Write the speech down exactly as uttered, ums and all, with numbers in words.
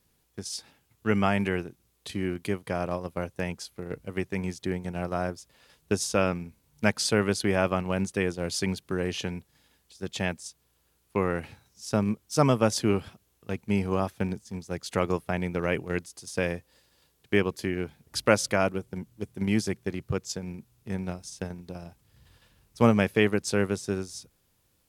This reminder that to give God all of our thanks for everything he's doing in our lives. This um, next service we have on Wednesday is our Singspiration, which is a chance for some some of us who, like me, who often it seems like struggle finding the right words to say, to be able to express God with the with the music that he puts in in us. And uh, it's one of my favorite services.